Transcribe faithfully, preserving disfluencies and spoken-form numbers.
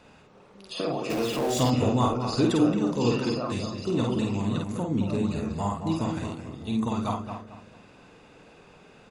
桑普話：佢做呢一個決定都有另外一方面嘅人話呢個係唔應該㗎。